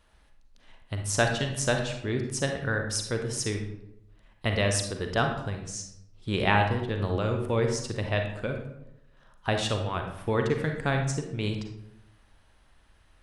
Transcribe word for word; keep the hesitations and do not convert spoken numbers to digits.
and such and such roots and herbs for the soup. And as for the dumplings, he added in a low voice to the head cook, I shall want four different kinds of meat,